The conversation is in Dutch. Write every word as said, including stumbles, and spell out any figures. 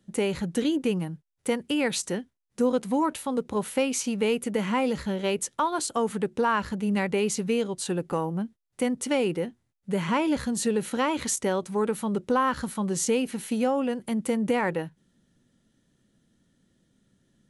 tegen drie dingen. Ten eerste, door het woord van de profetie weten de heiligen reeds alles over de plagen die naar deze wereld zullen komen. Ten tweede, de heiligen zullen vrijgesteld worden van de plagen van de zeven violen. En ten derde,